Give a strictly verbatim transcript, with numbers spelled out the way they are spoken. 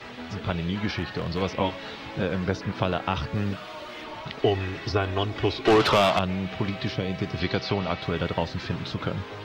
diese Pandemie-Geschichte und sowas auch äh, im besten Falle achten, um sein Nonplusultra an politischer Identifikation aktuell da draußen finden zu können.